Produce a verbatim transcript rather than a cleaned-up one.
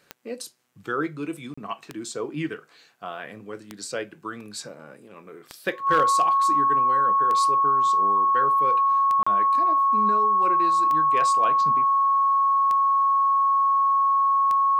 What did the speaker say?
It's very good of you not to do so either. Uh, and whether you decide to bring uh, you know, a thick pair of socks that you're going to wear, a pair of slippers, or barefoot, uh, kind of know what it is that your guest likes and be